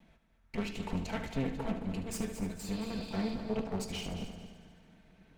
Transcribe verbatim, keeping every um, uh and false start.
Durch die Kontakte konnten gewisse Funktionen ein- oder ausgeschaltet werden.